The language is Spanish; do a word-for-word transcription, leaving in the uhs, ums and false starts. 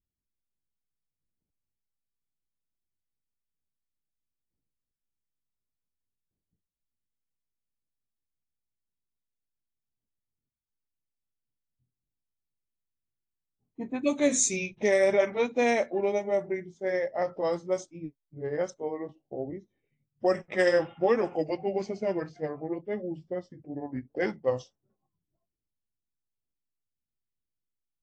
Yo entiendo que sí, que realmente uno debe abrirse a todas las ideas, todos los hobbies, porque, bueno, ¿cómo tú vas a saber si algo no te gusta si tú no lo intentas?